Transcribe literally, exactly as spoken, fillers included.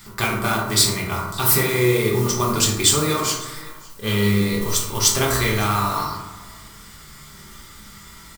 Carta de Séneca. Hace unos cuantos episodios eh, os, os traje la,